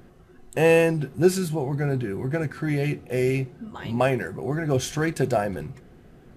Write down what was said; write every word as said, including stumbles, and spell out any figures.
And this is what we're going to do. We're going to create a miner, miner but we're going to go straight to diamond.